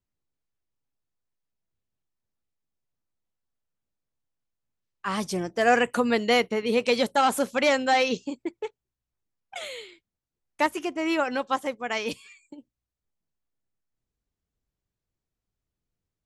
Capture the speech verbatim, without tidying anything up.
Ah, yo no te lo recomendé, te dije que yo estaba sufriendo ahí. Casi que te digo, no pasáis por ahí.